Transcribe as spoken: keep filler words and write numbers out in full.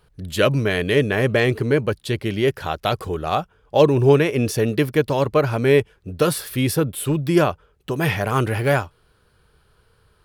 जब मैंने नए बैंक में बच्चे के लिए खाता खोला और उन्होंने इन्सेंटिव के तौर पर हमें दस फीसद सूद दिया तो मैं हैरान रह गया।